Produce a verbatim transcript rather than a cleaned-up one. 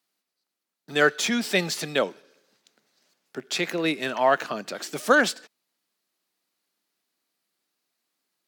And there are two things to note, particularly in our context. The first